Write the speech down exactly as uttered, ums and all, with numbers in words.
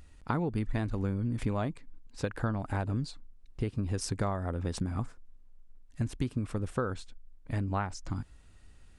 "I will be Pantaloon, if you like," said Colonel Adams, taking his cigar out of his mouth, and speaking for the first and last time.